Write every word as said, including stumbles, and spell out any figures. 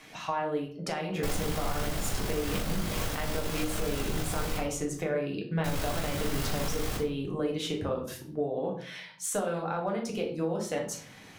highly dangerous environments to be in, and obviously in some cases very male-dominated in terms of the leadership of war. So I wanted to get your sense.